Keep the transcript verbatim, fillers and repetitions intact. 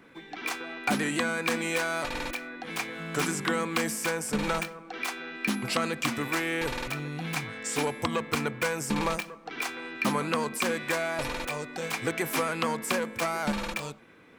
I did young and yeah, cause this girl makes sense enough. I'm tryna keep it real, so I pull up in the Benzema. I'm a no-tech guy, looking for a no-tech pie.